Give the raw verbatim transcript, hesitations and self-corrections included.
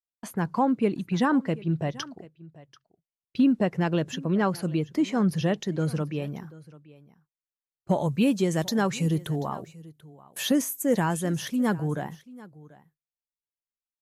Czas na kąpiel i piżamkę, Pimpeczku. Pimpek nagle przypominał sobie tysiąc rzeczy do zrobienia. Po obiedzie zaczynał się rytuał. Wszyscy razem szli na górę.